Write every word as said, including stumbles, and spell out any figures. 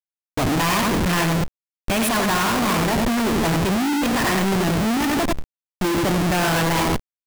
quảng bá của thầy. Cái sau đó là rất nhiều tài chính chúng ta ăn mình nó rất nhiều tình cờ là